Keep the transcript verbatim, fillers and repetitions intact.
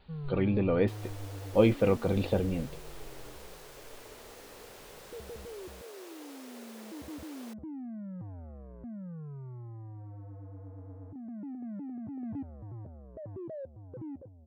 Carril del Oeste, hoy Ferrocarril Sarmiento.